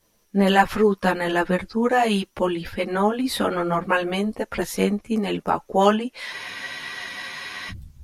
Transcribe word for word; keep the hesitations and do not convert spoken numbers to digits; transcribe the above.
Nella frutta, nella verdura i polifenoli sono normalmente presenti nei vacuoli